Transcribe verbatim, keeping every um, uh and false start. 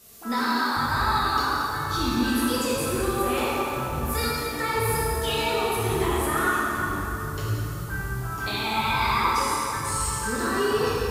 なあ、秘密基地作ろうぜ。絶対すっげえの作るからさ。えー、少ない？